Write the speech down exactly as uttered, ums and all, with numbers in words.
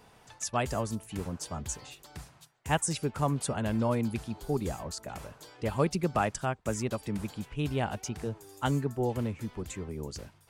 zweitausendvierundzwanzig. Herzlich willkommen zu einer neuen Wikipedia-Ausgabe. Der heutige Beitrag basiert auf dem Wikipedia-Artikel Angeborene Hypothyreose.